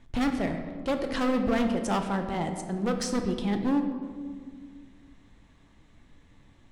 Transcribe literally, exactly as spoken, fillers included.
Panther, get the colored blankets off our beds and look slippy, can't you?